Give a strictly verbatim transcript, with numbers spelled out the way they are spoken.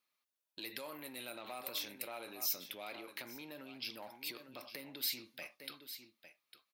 Le donne nella navata centrale del santuario camminano in ginocchio battendosi il petto.